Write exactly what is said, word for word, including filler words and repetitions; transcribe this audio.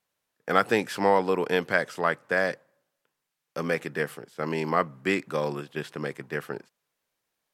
And I think small little impacts like that will make a difference. I mean, my big goal is just to make a difference